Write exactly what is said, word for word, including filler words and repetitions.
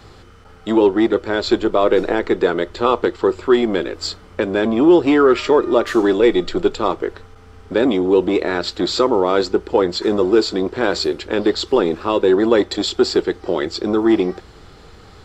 You will read a passage about an academic topic for three minutes, and then you will hear a short lecture related to the topic. Then you will be asked to summarize the points in the listening passage and explain how they relate to specific points in the reading.